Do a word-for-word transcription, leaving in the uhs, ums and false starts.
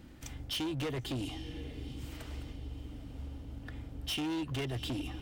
Chi, get a key. Chi, get a key.